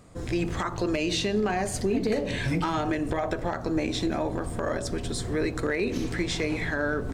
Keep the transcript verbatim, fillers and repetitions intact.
the proclamation last week um, and brought the proclamation over for us, which was really great. We appreciate her